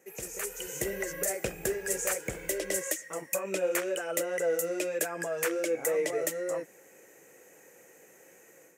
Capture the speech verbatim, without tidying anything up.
Business back to business, back to business. I'm from the hood, I love the hood, I'm a hood baby. I'm